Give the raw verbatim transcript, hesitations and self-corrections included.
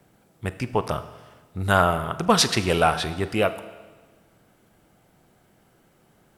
με τίποτα να... δεν μπορεί να σε ξεγελάσει, γιατί